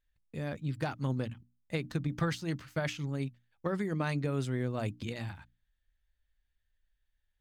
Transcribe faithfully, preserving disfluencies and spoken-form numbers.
uh, you've got momentum. It could be personally or professionally, wherever your mind goes where you're like, yeah,